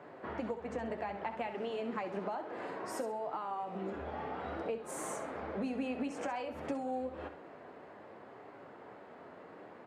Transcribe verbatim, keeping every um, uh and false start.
the Gopichand Academy in Hyderabad. So um, it's we, we, we strive to